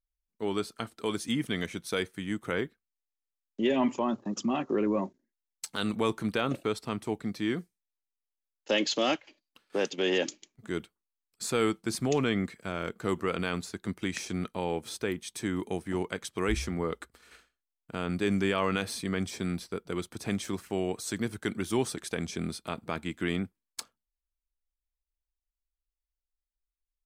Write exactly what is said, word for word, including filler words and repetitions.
or this after, or this evening, I should say, for you, Craig. Yeah, I'm fine. Thanks, Mark. Really well. And welcome, Dan. First time talking to you. Thanks, Mark. Glad to be here. Good. So this morning, uh, Cobra announced the completion of stage two of your exploration work. And in the R N S, you mentioned that there was potential for significant resource extensions at Baggy Green.